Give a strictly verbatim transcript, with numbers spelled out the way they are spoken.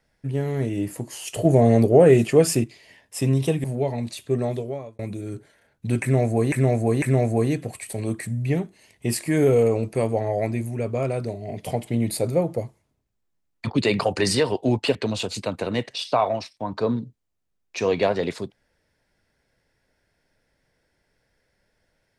bien et il faut que je trouve un endroit. Et tu vois, c'est c'est nickel de voir un petit peu l'endroit avant de, de te l'envoyer, te l'envoyer, te l'envoyer pour que tu t'en occupes bien. Est-ce que euh, on peut avoir un rendez-vous là-bas, là, dans trente minutes, ça te va ou pas? Écoute, avec grand plaisir. Ou au pire, comment sur le site internet, charrange point com, tu regardes, il y a les photos.